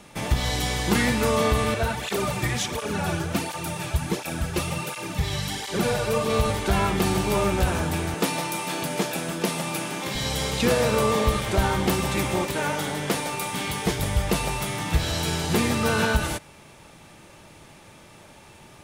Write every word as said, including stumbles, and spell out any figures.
που είναι όλα πιο δύσκολα. Ερώτα μου όλα και ρώτα μου τίποτα. Μη μ'